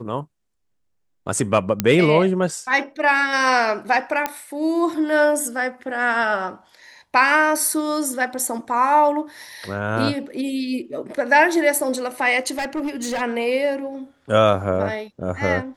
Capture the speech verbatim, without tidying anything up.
não? Assim, ba- ba- bem longe, mas. Vai para vai para Furnas, vai para Passos, vai para São Paulo Ah, e, e dar a direção de Lafayette vai para o Rio de Janeiro, aham, vai. aham. É.